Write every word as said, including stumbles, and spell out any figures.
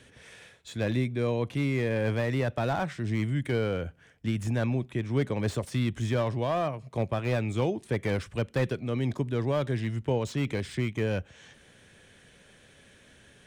sur la Ligue de hockey euh, Vallée-Appalaches. J'ai vu que les Dynamos de Kedgewick avaient sorti plusieurs joueurs comparés à nous autres. Fait que je pourrais peut-être nommer une couple de joueurs que j'ai vu passer, que je sais que